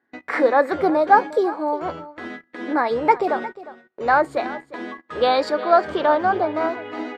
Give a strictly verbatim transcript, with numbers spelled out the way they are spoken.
黒ずくめが基本。まあいいんだけど、なんせ原色は嫌いなんでね。